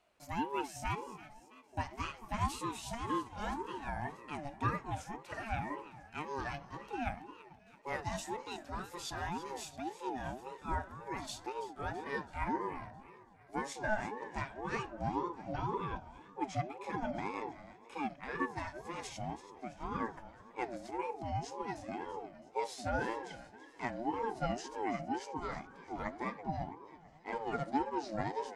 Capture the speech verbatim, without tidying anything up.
They were saved, but that vessel settled on the earth, and the darkness retired, and light appeared. Now this would be prophesying and speaking of the ark resting on Mount Ararat. Verse nine, that white wall of Noah, which had become a man, came out of that vessel, the ark, and the three was with him, his sons, and one of those three was white, like that wall, and one of them was red as